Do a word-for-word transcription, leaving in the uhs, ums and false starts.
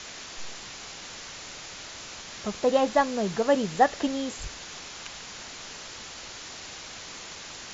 повторяй за мной говори заткнись